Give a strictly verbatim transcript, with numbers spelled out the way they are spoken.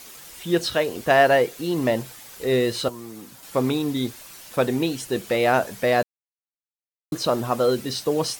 fire tre, der er der en mand, øh, som formentlig for det meste bærer, bærer Hamilton har været det store